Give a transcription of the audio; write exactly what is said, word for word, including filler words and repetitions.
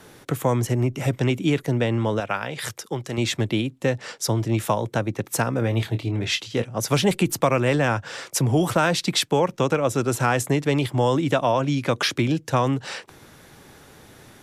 Performance hat, nicht, hat man nicht irgendwann mal erreicht und dann ist man dort, sondern ich fällt auch wieder zusammen, wenn ich nicht investiere. Also wahrscheinlich gibt es Parallelen auch zum Hochleistungssport, oder? Also das heisst nicht, wenn ich mal in der A-Liga gespielt habe,